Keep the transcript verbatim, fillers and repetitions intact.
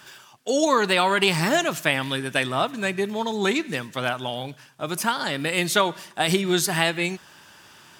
Or they already had a family that they loved and they didn't want to leave them for that long of a time. And so uh, he was having